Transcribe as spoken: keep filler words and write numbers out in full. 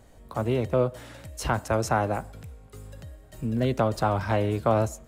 嗰啲亦都拆走晒啦。呢度就係個